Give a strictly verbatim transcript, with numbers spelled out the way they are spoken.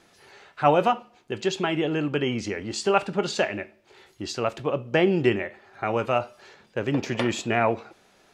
However, they've just made it a little bit easier. You still have to put a set in it. You still have to put a bend in it. However, they've introduced now